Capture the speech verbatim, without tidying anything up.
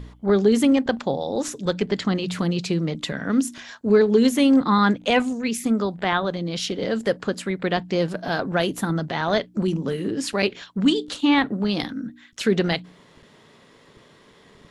We're losing at the polls. Look at the twenty twenty-two midterms. We're losing on every single ballot initiative that puts reproductive uh, rights on the ballot. We lose, right? We can't win through domestic